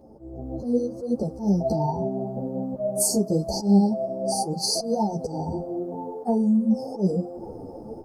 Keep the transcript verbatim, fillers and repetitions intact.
菲菲的报道赐给他所需要的恩惠。